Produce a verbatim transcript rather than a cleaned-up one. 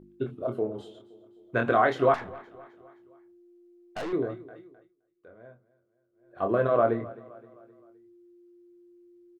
ألف ونُص ده أنت لو عايش لوحدك. أيوه، تمام، الله ينوّر عليك.